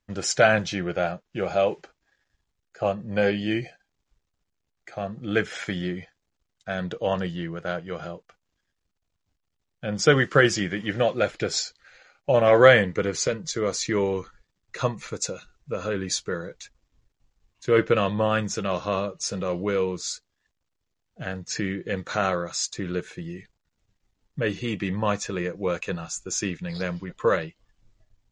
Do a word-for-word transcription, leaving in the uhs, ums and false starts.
understand you without your help, can't know you, can't live for you and honour you without your help. And so we praise you that you've not left us on our own, but have sent to us your Comforter, the Holy Spirit, to open our minds and our hearts and our wills and to empower us to live for you. May he be mightily at work in us this evening, then we pray.